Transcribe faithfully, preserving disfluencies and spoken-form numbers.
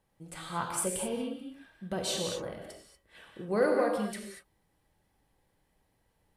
Intoxicating, but short-lived. We're working to